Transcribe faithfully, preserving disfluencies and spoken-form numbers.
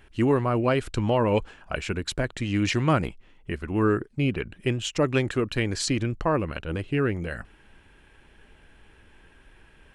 You were my wife tomorrow, I should expect to use your money, if it were needed, in struggling to obtain a seat in Parliament and a hearing there.